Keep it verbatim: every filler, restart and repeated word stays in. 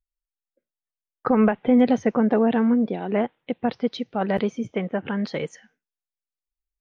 Combatté nella seconda guerra mondiale e partecipò alla resistenza francese.